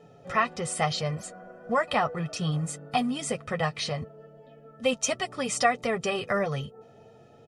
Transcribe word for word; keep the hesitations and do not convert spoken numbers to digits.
practice sessions, workout routines, and music production. They typically start their day early,